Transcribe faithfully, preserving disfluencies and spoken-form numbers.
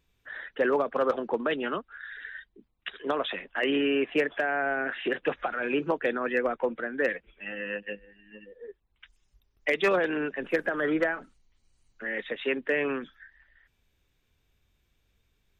que luego apruebes un convenio, ¿no? No lo sé, hay cierta, ciertos paralelismos que no llego a comprender. Eh, ellos, en, en cierta medida, eh, se sienten